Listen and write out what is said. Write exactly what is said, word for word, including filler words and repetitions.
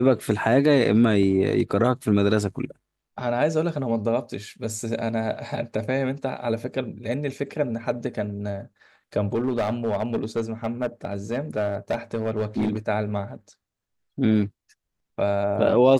يحببك في الحاجة يا إما ي- يكرهك في المدرسة كلها. انا عايز اقول لك انا ما اتضربتش، بس انا انت فاهم انت على فكره، لان الفكره ان حد كان كان بيقول له ده عمه وعمه الاستاذ محمد عزام ده تحت، هو الوكيل مم. بتاع المعهد. مم. ف فهو